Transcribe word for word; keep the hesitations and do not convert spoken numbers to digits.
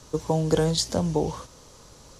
com um grande tambor.